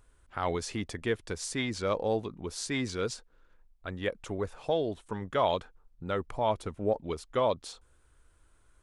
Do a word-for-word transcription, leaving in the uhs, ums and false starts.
How was he to give to Caesar all that was Caesar's, and yet to withhold from God no part of what was God's?